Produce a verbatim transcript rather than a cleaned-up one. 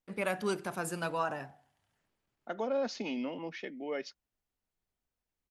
temperatura que tá fazendo agora? Agora, assim, não, não chegou a